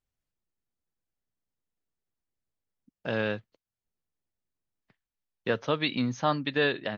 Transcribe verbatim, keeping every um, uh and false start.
Evet. Ya tabii insan bir de yani